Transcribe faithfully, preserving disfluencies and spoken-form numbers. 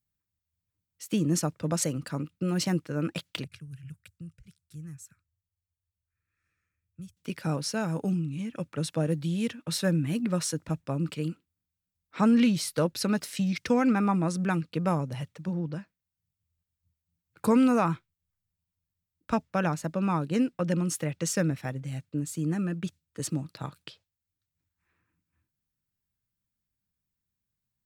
Stine satt på bassengkanten og kjente den ekle klorlukten prikke i nesa. Midt i kaoset av unger, oppblåsbare dyr og svømmeegg vasset pappa omkring. Han lyste opp som et fyrtårn med mammas blanke badehette på hodet. Kom nå da! Pappa la seg på magen og demonstrerte svømmeferdighetene sine med bitte små tak.